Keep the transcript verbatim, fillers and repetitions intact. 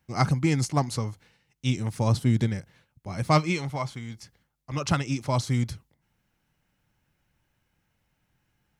I can be in the slumps of eating fast food, innit? But if I've eaten fast food, I'm not trying to eat fast food